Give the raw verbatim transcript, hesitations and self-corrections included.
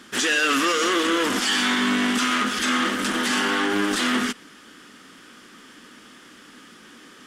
Devil.